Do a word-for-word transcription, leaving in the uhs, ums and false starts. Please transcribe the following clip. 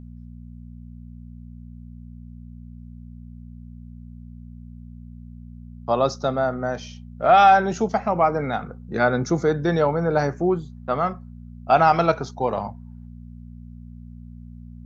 خلاص تمام ماشي، آه نشوف احنا وبعدين نعمل، يعني نشوف ايه الدنيا ومين اللي هيفوز. تمام، انا هعمل لك سكور اهو.